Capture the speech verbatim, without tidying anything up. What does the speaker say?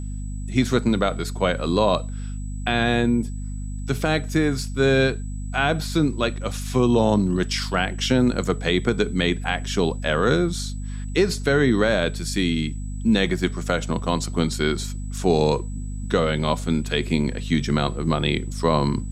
He's written about this quite a lot. And the fact is that absent like a full-on retraction of a paper that made actual errors, it's very rare to see negative professional consequences for going off and taking a huge amount of money from